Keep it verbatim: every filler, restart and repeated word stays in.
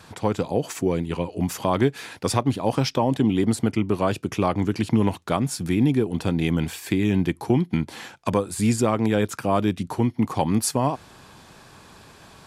heute auch vor in ihrer Umfrage. Das hat mich auch erstaunt. Im Lebensmittelbereich beklagen wirklich nur noch ganz wenige Unternehmen fehlende Kunden. Aber Sie sagen ja jetzt gerade, die Kunden kommen zwar,